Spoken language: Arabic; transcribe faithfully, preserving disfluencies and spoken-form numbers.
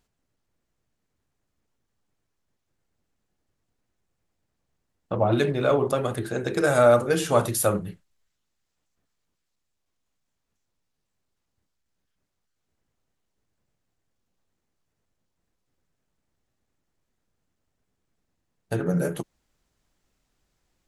طب علمني الاول. طيب هتكسب انت كده، هتغش وهتكسبني. تقريبا لعبت.